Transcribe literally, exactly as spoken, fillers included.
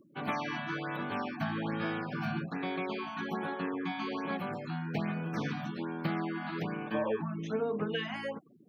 Trouble